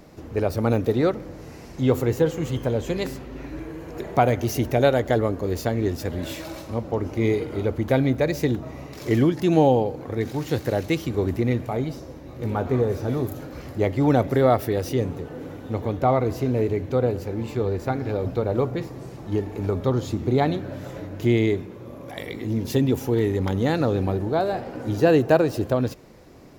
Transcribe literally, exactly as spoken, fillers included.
de la semana anterior y ofrecer sus instalaciones para que se instalara acá el banco de sangre del Cerrillo, ¿no? Porque el hospital militar es el, el último recurso estratégico que tiene el país en materia de salud. Y aquí hubo una prueba fehaciente. Nos contaba recién la directora del servicio de sangre, la doctora López, y el, el doctor Cipriani, que el incendio fue de mañana o de madrugada y ya de tarde se estaban haciendo